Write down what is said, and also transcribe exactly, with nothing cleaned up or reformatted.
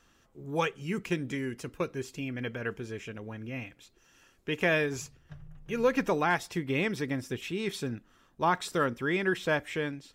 what you can do to put this team in a better position to win games. Because you look at the last two games against the Chiefs, and Locke's thrown three interceptions.